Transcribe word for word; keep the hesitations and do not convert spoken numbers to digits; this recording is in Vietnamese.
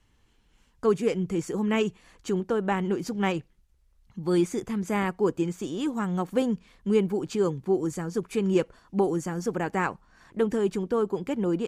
Câu chuyện thời sự hôm nay, chúng tôi bàn nội dung này với sự tham gia của tiến sĩ Hoàng Ngọc Vinh, nguyên vụ trưởng vụ giáo dục chuyên nghiệp, Bộ Giáo dục và Đào tạo. Đồng thời chúng tôi cũng kết nối điện